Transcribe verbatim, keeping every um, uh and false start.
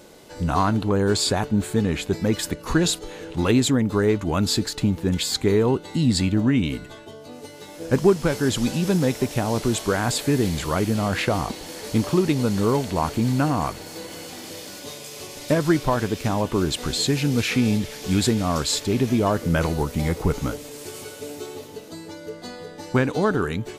Non-glare satin finish that makes the crisp, laser-engraved one sixteenth inch scale easy to read. At Woodpeckers, we even make the caliper's brass fittings right in our shop, including the knurled locking knob. Every part of the caliper is precision machined using our state-of-the-art metalworking equipment. When ordering,